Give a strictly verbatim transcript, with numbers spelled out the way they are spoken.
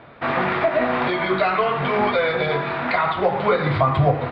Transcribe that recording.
If you cannot do uh, uh, catwalk, do elephant walk.